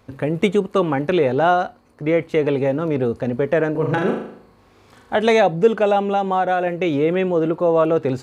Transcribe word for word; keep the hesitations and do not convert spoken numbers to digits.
కంటి చూపుతో మంటలు ఎలా క్రియేట్ చేయగలిగానో మీరు కనిపెట్టారనుకుంటున్నాను. అట్లాగే అబ్దుల్ కలాంలా మారాలంటే ఏమేమి వదులుకోవాలో తెలుసు